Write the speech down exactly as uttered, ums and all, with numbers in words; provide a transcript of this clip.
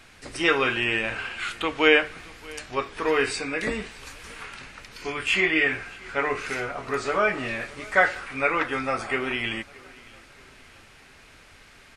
делали, чтобы вот трое сыновей получили хорошее образование, и как в народе у нас говорили,